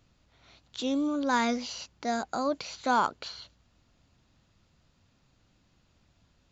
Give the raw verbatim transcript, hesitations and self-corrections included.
Jim likes the old socks.